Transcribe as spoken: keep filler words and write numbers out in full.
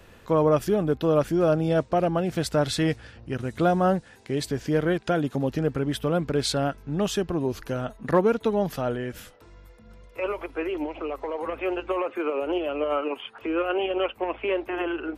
colaboración de toda la ciudadanía para manifestarse y reclaman que este cierre, tal y como tiene previsto la empresa, no se produzca. Roberto González. Es lo que pedimos, la colaboración de toda la ciudadanía. La, la ciudadanía no es consciente del,